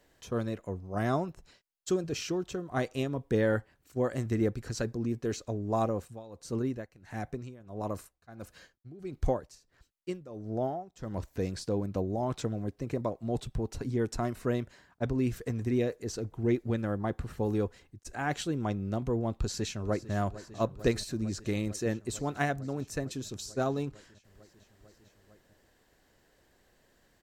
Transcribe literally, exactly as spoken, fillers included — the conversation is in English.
turn it around. So in the short term, I am a bear for NVIDIA because I believe there's a lot of volatility that can happen here and a lot of kind of moving parts. In the long term of things, though, in the long term, when we're thinking about multiple t- year time frame, I believe NVIDIA is a great winner in my portfolio. It's actually my number one position right position, now, position, up right thanks to these position, gains. Right and it's one I have no intentions of selling.